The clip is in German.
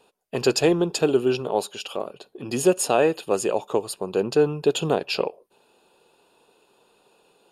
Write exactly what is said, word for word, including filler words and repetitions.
Entertainment Television ausgestrahlt. In dieser Zeit war sie auch Korrespondentin der Tonight Show.